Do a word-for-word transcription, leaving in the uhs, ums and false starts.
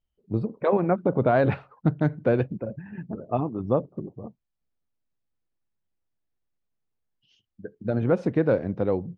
بالظبط، كون نفسك وتعالى. انت انت اه بالظبط بالظبط. ده ده مش بس كده، انت لو